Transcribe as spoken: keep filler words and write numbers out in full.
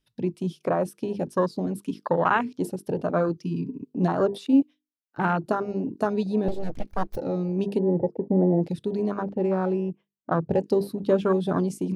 pri tých krajských a celoslovenských kolách, kde sa stretávajú tí najlepší. A tam, tam vidíme, že napríklad my, keď im poskytneme nejaké študijné materiály pred tou súťažou, že oni si ich